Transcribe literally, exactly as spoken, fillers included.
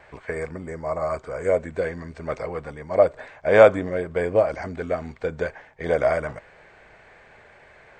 الخير من الإمارات، وأيادي دائما مثل ما تعودنا الإمارات أيادي بيضاء الحمد لله ممتدة إلى العالم.